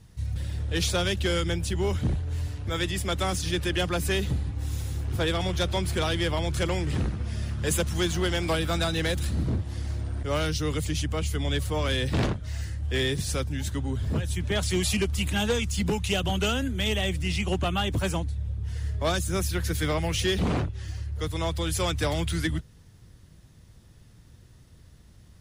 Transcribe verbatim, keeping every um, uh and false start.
Et je savais que même Thibaut m'avait dit ce matin si j'étais bien placé, il fallait vraiment que j'attende parce que l'arrivée est vraiment très longue et ça pouvait se jouer même dans les vingt derniers mètres. Et voilà, je réfléchis pas, je fais mon effort et, et ça a tenu jusqu'au bout. Ouais, super, c'est aussi le petit clin d'œil, Thibaut qui abandonne, mais la F D J Groupama est présente. Ouais, c'est ça, c'est sûr que ça fait vraiment chier. Quand on a entendu ça, on était vraiment tous dégoûtés.